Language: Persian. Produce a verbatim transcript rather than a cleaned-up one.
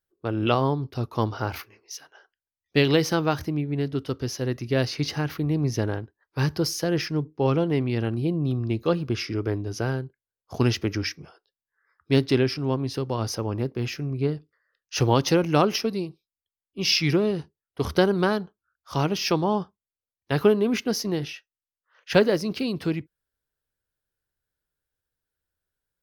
و لام تا کام حرف نمیزنن. بغلیس هم وقتی میبینه دوتا پسر دیگه از هیچ حرفی نمیزنن و حتی سرشونو بالا نمیارن یه نیم نگاهی به شیرو بندازن، خونش به جوش میاد. میاد جلوشون وامیسه و با عصبانیت بهشون میگه شما چرا لال شدین؟ این شیروه، دختر من، خواهر شما، نکنه نمیشناسینش؟ شاید از این که اینطوری